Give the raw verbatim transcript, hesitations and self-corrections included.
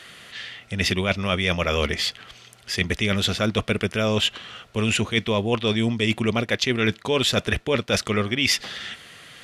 En ese lugar no había moradores. Se investigan los asaltos perpetrados por un sujeto a bordo de un vehículo marca Chevrolet Corsa, tres puertas, color gris,